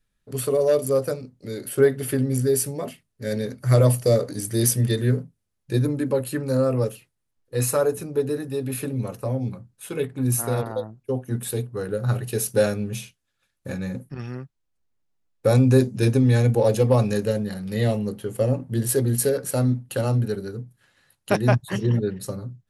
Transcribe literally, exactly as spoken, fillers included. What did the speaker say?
Bu sıralar zaten e, sürekli film izleyesim var. Yani her hafta izleyesim geliyor. Dedim bir bakayım neler var. Esaretin Bedeli diye bir film var, tamam mı? Sürekli listelerde Ha. çok yüksek böyle. Herkes beğenmiş. Yani Hı hı. ben de dedim yani bu acaba neden, yani neyi anlatıyor falan. Bilse bilse sen Kenan bilir dedim. Geleyim sorayım dedim sana.